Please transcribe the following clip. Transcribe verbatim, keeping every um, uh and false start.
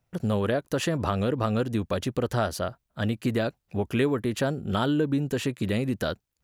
न्हवऱ्याक तशें भांगर भांगर दिवपाची प्रथा आसा, आनी कित्याक, व्हंकले वटेच्यान नाल्ल बीन तशें कितेंय दितात.